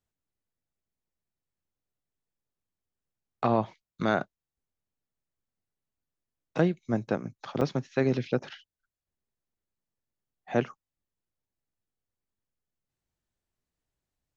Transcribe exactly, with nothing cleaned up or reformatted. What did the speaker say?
اه. ما طيب، ما انت ما انت خلاص ما تتجه لفلاتر. حلو.